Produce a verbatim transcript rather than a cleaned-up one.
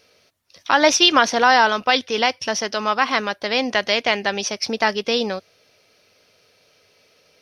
Alles viimasel ajal on balti lätlased oma vähemate vendade edendamiseks midagi teinud.